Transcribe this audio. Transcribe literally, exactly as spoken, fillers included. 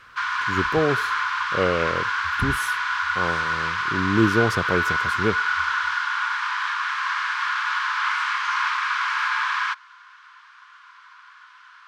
je pense, euh, tous un, une aisance à parler de certains sujets.